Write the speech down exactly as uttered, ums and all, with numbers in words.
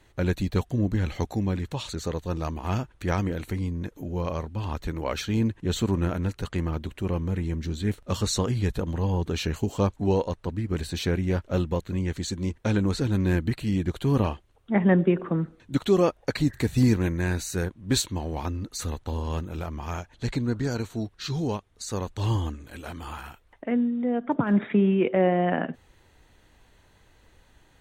التي تقوم بها الحكومة لفحص سرطان الأمعاء في عام ألفين وأربعة وعشرين. يسرنا أن نلتقي مع الدكتورة مريم جوزيف، أخصائية أمراض الشيخوخة والطبيبة الاستشارية الباطنية في سيدني. أهلا وسهلا بك دكتورة. أهلا بكم دكتورة. أكيد كثير من الناس بيسمعوا عن سرطان الأمعاء لكن ما بيعرفوا شو هو سرطان الأمعاء. طبعا في